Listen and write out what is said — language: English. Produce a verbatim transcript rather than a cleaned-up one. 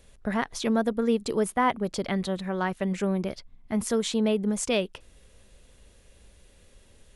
Perhaps your mother believed it was that which had entered her life and ruined it, and so she made the mistake.